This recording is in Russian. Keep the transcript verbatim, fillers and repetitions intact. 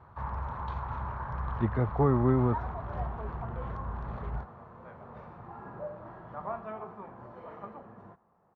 И какой вывод?